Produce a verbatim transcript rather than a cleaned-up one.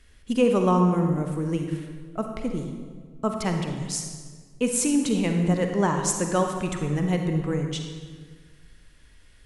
He gave a long murmur of relief, of pity, of tenderness. It seemed to him that at last the gulf between them had been bridged.